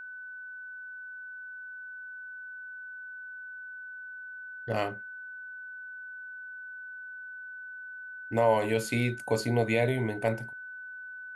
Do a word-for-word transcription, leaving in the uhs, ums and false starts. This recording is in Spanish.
Ah, no, yo sí cocino diario y me encanta.